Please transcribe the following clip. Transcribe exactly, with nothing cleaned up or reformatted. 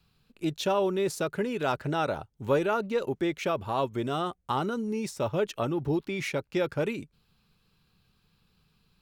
ઈચ્છાઓને સખણી રાખનારા, વૈરાગ્ય ઉપેક્ષાભાવ વિના, આનંદની સહજ અનુભૂતિ શક્ય ખરી ?.